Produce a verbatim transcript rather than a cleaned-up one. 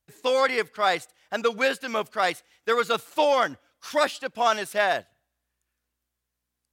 authority of Christ and the wisdom of Christ, there was a thorn crushed upon his head.